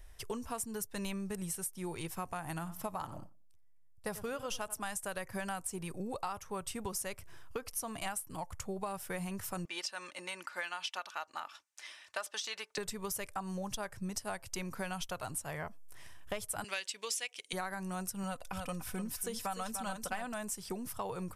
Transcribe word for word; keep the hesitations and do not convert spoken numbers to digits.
Unpassendes Benehmen beließ es die UEFA bei einer Verwarnung. Der frühere Schatzmeister der Kölner C D U, Arthur Tybusek, rückt zum ersten Oktober für Henk van Betem in den Kölner Stadtrat nach. Das bestätigte Tybusek am Montagmittag dem Kölner Stadtanzeiger. Rechtsanwalt Tybusek, Jahrgang neunzehnhundertachtundfünfzig, war neunzehnhundertdreiundneunzig Jungfrau im